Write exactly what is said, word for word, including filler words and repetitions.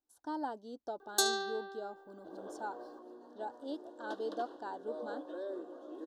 यसका लागि तपाईँ योग्य हुनुहुन्छ र एक आवेदकका रूपमा